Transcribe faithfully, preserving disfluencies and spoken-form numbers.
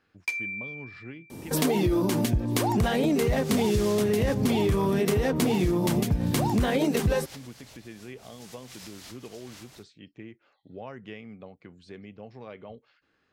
Vous pouvez manger. Une boutique spécialisée en vente de jeux de rôle, jeux de société, wargame. Donc, vous aimez Donjons Dragons,